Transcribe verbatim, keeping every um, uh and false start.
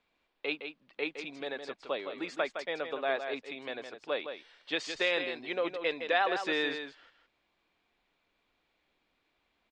eight, eighteen minutes of play, or at least like ten of the last eighteen minutes of play. Just standing. You know, and Dallas is